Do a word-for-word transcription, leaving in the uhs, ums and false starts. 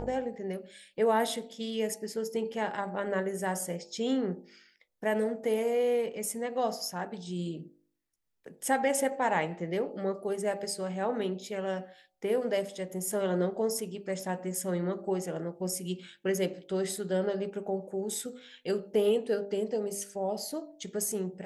dela, entendeu? Eu acho que as pessoas têm que a- a- analisar certinho para não ter esse negócio, sabe? De saber separar, entendeu? Uma coisa é a pessoa realmente ela ter um déficit de atenção, ela não conseguir prestar atenção em uma coisa, ela não conseguir, por exemplo, estou estudando ali para o concurso, eu tento, eu tento, eu me esforço, tipo assim,